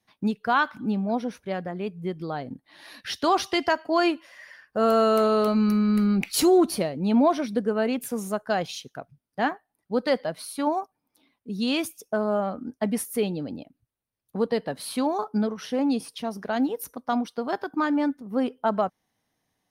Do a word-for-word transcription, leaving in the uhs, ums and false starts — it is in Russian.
Никак не можешь преодолеть дедлайн. Что ж ты такой э, тютя, не можешь договориться с заказчиком? Да? Вот это все есть э, обесценивание. Вот это все нарушение сейчас границ, потому что в этот момент вы обобщаете